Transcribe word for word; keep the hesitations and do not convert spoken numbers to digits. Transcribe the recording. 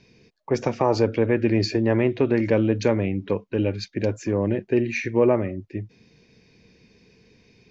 Questa fase prevede l'insegnamento del galleggiamento, della respirazione, degli scivolamenti.